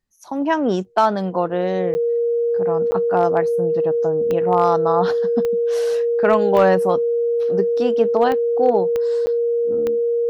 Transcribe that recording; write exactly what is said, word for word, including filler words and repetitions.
성향이 있다는 거를 그런 아까 말씀드렸던 일화나 그런 거에서 느끼기도 했고 음,